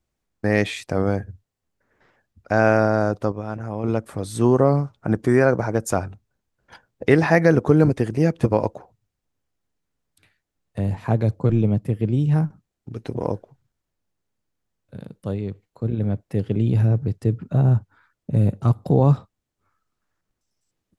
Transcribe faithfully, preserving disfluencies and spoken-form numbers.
ماشي تمام. آه طب انا هقول لك فزورة، هنبتدي لك بحاجات سهلة. ايه الحاجة اللي كل ما تغليها بتبقى اقوى؟ آه، حاجة كل ما تغليها. بتبقى اقوى. آه، طيب كل ما بتغليها بتبقى آه، أقوى.